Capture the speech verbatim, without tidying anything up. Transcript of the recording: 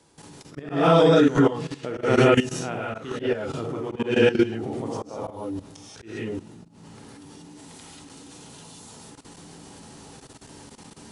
Mais avant d'aller plus loin, je vous invite à prier à demander l'aide du profond de Saint-Sacre. Priez-nous.